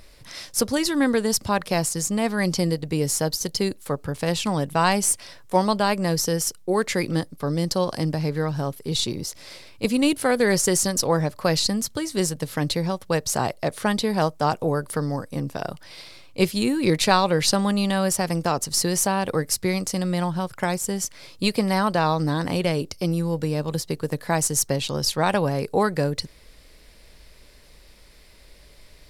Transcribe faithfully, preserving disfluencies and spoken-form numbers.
So please remember, this podcast is never intended to be a substitute for professional advice, formal diagnosis, or treatment for mental and behavioral health issues. If you need further assistance or have questions, please visit the Frontier Health website at frontier health dot org for more info. If you, your child, or someone you know is having thoughts of suicide or experiencing a mental health crisis, you can now dial nine eight eight and you will be able to speak with a crisis specialist right away, or go to